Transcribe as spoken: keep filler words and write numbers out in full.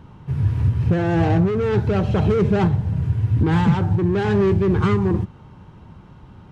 فهناك صحيفة مع عبد الله بن عمرو